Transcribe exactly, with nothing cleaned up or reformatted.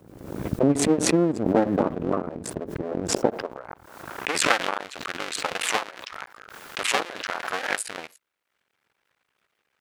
And we see a series of red dotted lines that appear in the spectrograph. These red lines are produced by the Foreman tracker. The Foreman tracker estimates